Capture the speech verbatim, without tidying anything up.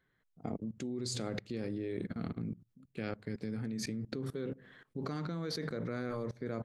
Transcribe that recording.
tour start किया ये अ, क्या कहते हैं हनी सिंह, तो फिर वो कहाँ कहाँ वैसे कर रहा है, और फिर आप